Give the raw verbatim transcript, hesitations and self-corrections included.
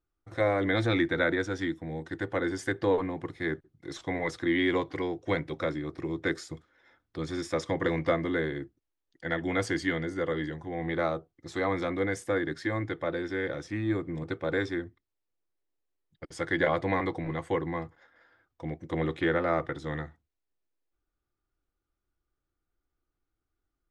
Acá, al menos en la literaria, es así, como, ¿qué te parece este tono? Porque es como escribir otro cuento, casi otro texto. Entonces estás como preguntándole en algunas sesiones de revisión, como, mira, estoy avanzando en esta dirección, ¿te parece así o no te parece? Hasta que ya va tomando como una forma, como, como lo quiera la persona.